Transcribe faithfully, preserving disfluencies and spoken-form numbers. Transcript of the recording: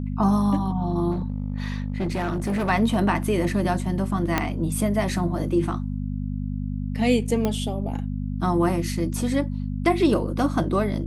哦，是这样，就是完全把自己的社交圈都放在你现在生活的地方。可以这么说吧。嗯，我也是。其实，但是有的很多人